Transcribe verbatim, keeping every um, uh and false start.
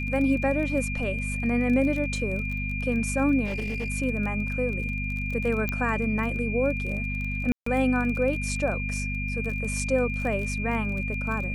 Then he bettered his pace, and in a minute or two came so near that he could see the men clearly, that they were clad in knightly war gear, and laying on great strokes, so that the still place rang with the clatter.